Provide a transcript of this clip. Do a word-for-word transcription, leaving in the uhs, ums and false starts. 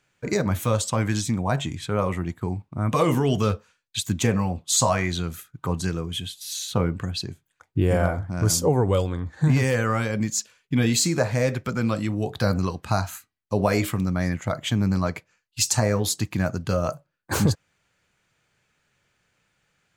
But yeah, my first time visiting a Wadgie, so that was really cool. Uh, but overall, the just the general size of Godzilla was just so impressive. Yeah, you know, um, it was overwhelming. Yeah, right. And it's, you know, you see the head, but then like you walk down the little path away from the main attraction, and then like his tail sticking out the dirt.